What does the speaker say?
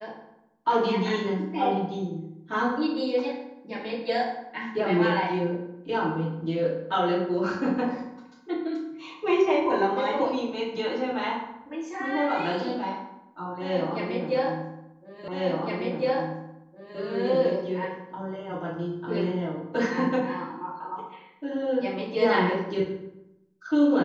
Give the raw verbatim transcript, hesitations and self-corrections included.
เอาดีๆนะเอาดีๆฮะนี่ดีแล้วเนี่ยอย่าเม็ดเยอะอ่ะอย่าแปลว่าอะไรเม็ดเยอะอย่าเม็ดเยอะเอาแล้วกูไม่ใช่ผลไม้ที่มีเม็ดเยอะใช่ไหมไม่ใช่ไม่ใช่แบบนั้นใช่ไหมเอาเออแล้วเอาอย่าเม็ดเยอะแล้วบัดนี้เออเอาแล้วเอาอย่าเม็ดเยอะแล้วบัดนี้เออเอออย่าเม็ดเยอะอ่ะเอาแล้วบัดนี้เอาคือแล้ว อ่ะอ้าวเอาเอา เอออย่าเม็ดเยอะอย่านะเม็ดเยอะ